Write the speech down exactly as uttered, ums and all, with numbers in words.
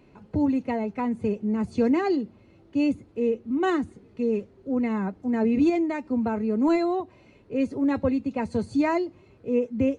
pública de alcance nacional, que es eh, más que una, una vivienda, que un barrio nuevo, es una política social eh, de